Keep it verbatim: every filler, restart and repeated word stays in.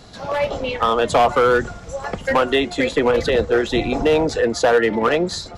Um, it's offered Monday, Tuesday, Wednesday, and Thursday evenings and Saturday mornings.